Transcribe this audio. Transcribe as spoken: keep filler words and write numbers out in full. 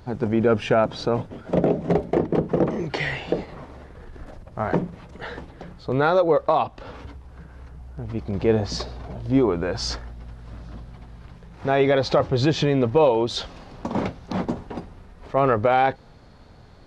at the V-Dub shop, so. Okay. All right. So now that we're up, if you can get us a view of this. Now you got to start positioning the bows, front or back.